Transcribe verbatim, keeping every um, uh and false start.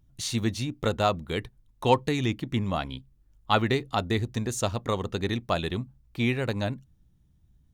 ശിവജി പ്രതാപ്ഗഡ് കോട്ടയിലേക്ക് പിൻവാങ്ങി, അവിടെ അദ്ദേഹത്തിന്റെ സഹപ്രവർത്തകരിൽ പലരും കീഴടങ്ങാൻ.